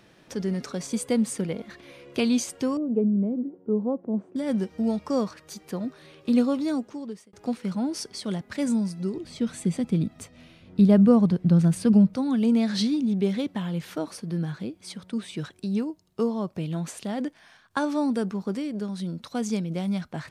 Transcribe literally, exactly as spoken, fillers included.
de notre système solaire. Callisto, Ganymède, Europe, Encelade ou encore Titan, il revient au cours de cette conférence sur la présence d'eau sur ces satellites. Il aborde dans un second temps l'énergie libérée par les forces de marée, surtout sur Io, Europe et l'Encelade, avant d'aborder dans une troisième et dernière partie